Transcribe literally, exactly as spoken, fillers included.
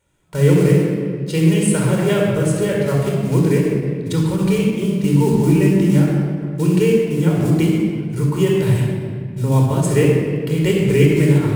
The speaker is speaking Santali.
ᱛᱟᱭᱚᱢ ᱨᱮ ᱪᱮᱱᱱᱟᱭ ᱥᱟᱦᱟᱨ ᱨᱮᱭᱟᱜ ᱵᱟᱥ ᱨᱮᱭᱟᱜ ᱴᱨᱟᱯᱷᱤᱠ ᱢᱩᱫᱽᱨᱮ ᱡᱚᱠᱷᱚᱱ ᱜᱮ ᱤᱧ ᱛᱤᱸᱜᱩ ᱦᱩᱭ ᱞᱮᱱ ᱛᱤᱧᱟ ᱩᱱᱜᱮ ᱤᱧᱟᱹᱜ ᱵᱩᱴᱤ ᱨᱩᱠᱩᱭᱮᱱ ᱛᱟᱦᱮᱸ ᱾ ᱱᱚᱶᱟ ᱵᱟᱥ ᱨᱮ ᱠᱮᱴᱮᱡ ᱵᱨᱮᱠ ᱢᱮᱱᱟᱜᱼᱟ ᱾